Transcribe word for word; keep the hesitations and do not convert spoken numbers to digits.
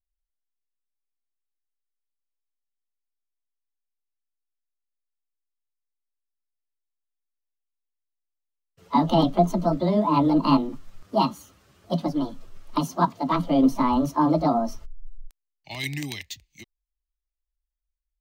Okay, Principal Blue M and M. Yes, it was me. I swapped the bathroom signs on the doors. I knew it.